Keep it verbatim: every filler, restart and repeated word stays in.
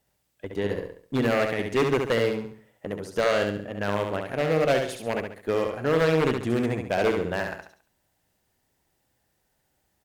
I did it. You know, like I did the thing and it was done, and now I'm like, I don't know that I just want to go, I don't know that I want to do anything better than that.